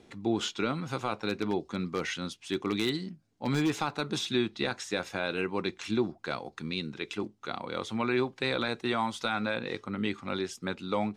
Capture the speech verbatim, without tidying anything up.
Boström författade till boken Börsens psykologi, om hur vi fattar beslut i aktieaffärer, både kloka och mindre kloka. Och jag som håller ihop det hela heter Jan Sterner, ekonomijournalist med ett långt